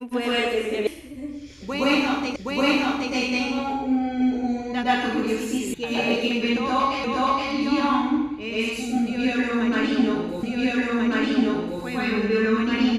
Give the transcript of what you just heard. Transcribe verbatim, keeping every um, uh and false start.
Bueno, te, bueno, te tengo un, un dato curiosísimo. Que el que inventó el guión es un biólogo marino. Un biólogo marino fue un biólogo marino.